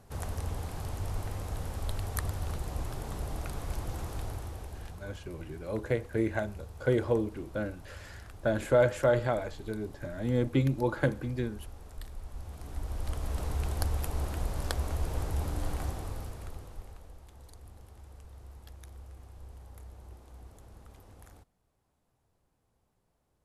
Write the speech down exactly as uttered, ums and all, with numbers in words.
那时我觉得 OK 可以handle，可以 hold 住，但但摔摔下来是真的疼啊！因为冰，我看冰这个。